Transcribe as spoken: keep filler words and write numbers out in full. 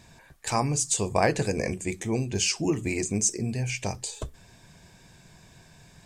kam es zur weiteren Entwicklung des Schulwesens in der Stadt.